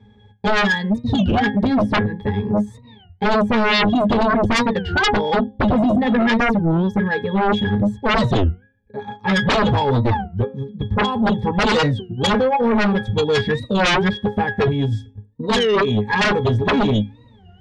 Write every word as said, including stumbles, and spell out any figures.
and he can't do certain things. And so he's getting himself into trouble because he's never had those rules and regulations. Well, listen, I agree with all of that. The, the problem for me is whether or not it's malicious or just the fact that he's way out of his league.